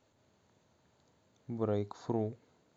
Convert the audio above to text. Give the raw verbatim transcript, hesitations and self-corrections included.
брейк фру